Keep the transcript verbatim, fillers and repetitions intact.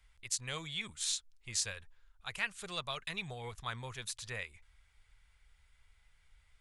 "It's no use," he said. "I can't fiddle about any more with my motives today."